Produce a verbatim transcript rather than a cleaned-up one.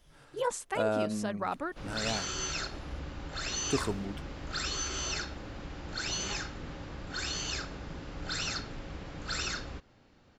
Yes, thank um, you, said Robert. Nou ja, tegemoet.